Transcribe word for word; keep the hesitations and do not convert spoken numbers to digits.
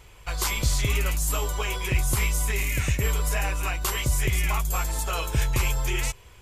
Shit, I'm so wavy, they C C. Hypnotized like three six. My pocket stuff, hate this.